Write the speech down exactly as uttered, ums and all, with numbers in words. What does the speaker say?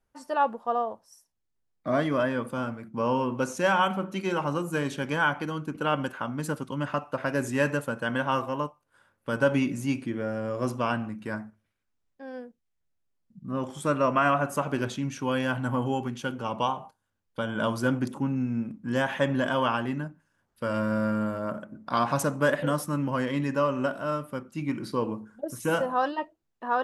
عايز تلعب وخلاص. ايوه ايوه فاهمك بقول، بس هي عارفه بتيجي لحظات زي شجاعه كده وانت بتلعب متحمسه، فتقومي حاطه حاجه زياده فتعملي حاجه غلط، فده بيأذيكي بقى غصب عنك يعني. امم. لو- خصوصا لو معايا واحد صاحبي غشيم شويه، احنا وهو بنشجع بعض، فالاوزان بتكون لها حمل قوي علينا، ف على حسب بقى احنا اصلا مهيئين لده ولا لا، فبتيجي الاصابه. بس بص هي- هقول لك هقول